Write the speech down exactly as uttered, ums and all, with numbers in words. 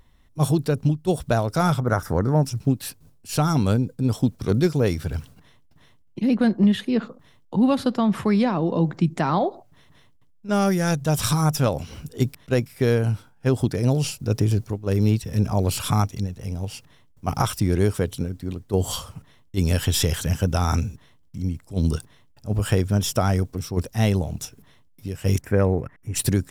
Maar goed, dat moet toch bij elkaar gebracht worden, want het moet samen een goed product leveren. Ja, ik ben nieuwsgierig. Hoe was dat dan voor jou, ook die taal? Nou ja, dat gaat wel. Ik spreek uh, heel goed Engels, dat is het probleem niet. En alles gaat in het Engels. Maar achter je rug werd er natuurlijk toch dingen gezegd en gedaan die niet konden. Op een gegeven moment sta je op een soort eiland. Je geeft wel instructies